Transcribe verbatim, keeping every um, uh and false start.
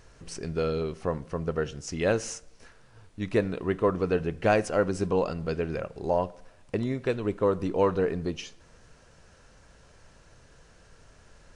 in the from from the version C S. You can record whether the guides are visible and whether they're locked, and you can record the order in which